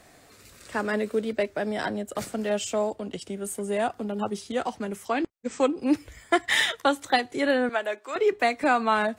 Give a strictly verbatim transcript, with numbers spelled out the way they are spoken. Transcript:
kam eine Goodie-Bag bei mir an, jetzt auch von der Show, und ich liebe es so sehr. Und dann habe ich hier auch meine Freundin gefunden. Was treibt ihr denn in meiner Goodie-Bag, hör mal?